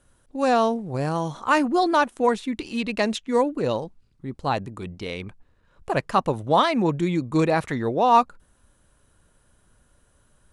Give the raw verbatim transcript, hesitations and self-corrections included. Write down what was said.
"Well, well, I will not force you to eat against your will," replied the good dame, "but a cup of wine will do you good after your walk."